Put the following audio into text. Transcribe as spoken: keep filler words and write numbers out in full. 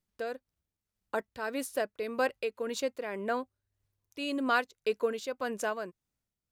तर, अठ्ठावीस सप्टेंबर एकुणशें त्र्याण्णव, तीन मार्च एकुणशें पंचावन